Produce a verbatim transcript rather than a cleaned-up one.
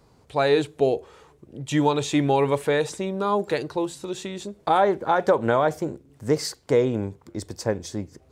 players, but do you want to see more of a first team now, getting close to the season? I, I don't know. I think this game is potentially